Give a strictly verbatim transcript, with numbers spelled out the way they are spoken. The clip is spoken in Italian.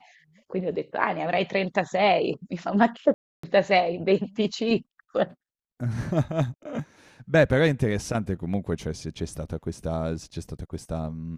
Quindi ho detto, ah, ne avrai trentasei. Mi fa, ma che trentasei? venticinque. Beh, però è interessante comunque, cioè, se c'è stata questa, se c'è stata questa mh,